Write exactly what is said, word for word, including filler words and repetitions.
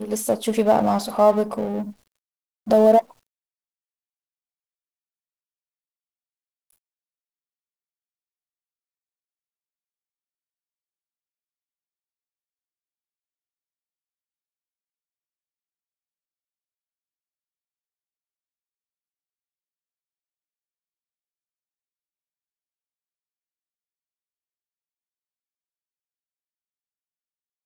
لسه تشوفي بقى مع صحابك ودورات.